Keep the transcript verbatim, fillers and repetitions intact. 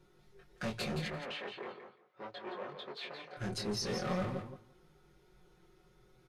I can treasure you. What we want will shake. Until they are.